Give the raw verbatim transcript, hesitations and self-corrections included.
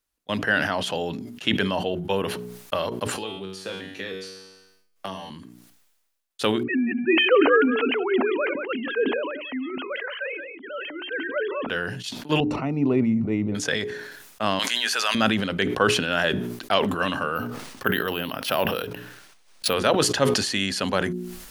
one parent household, keeping the whole boat of, uh, afloat with seven kids. Um, so. She's a little tiny lady, they even say. Um, Genia says, I'm not even a big person, and I had outgrown her pretty early in my childhood. So that was tough to see somebody